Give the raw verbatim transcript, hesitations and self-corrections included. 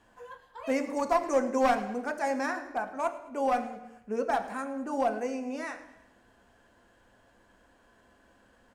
ทีมกูต้องด่วนๆมึงเข้าใจไหมแบบรถด่วนหรือแบบทางด่วนอะไรอย่างเงี้ย